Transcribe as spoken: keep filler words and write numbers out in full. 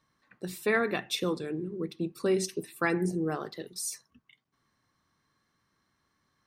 The Farragut children were to be placed with friends and relatives.